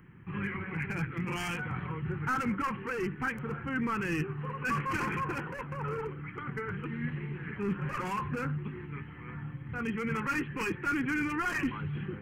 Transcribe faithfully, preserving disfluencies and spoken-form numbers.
Right. Adam Godfrey, thanks for the food money. Bastard. Stanley's winning the race, boys. Stanley's winning the race.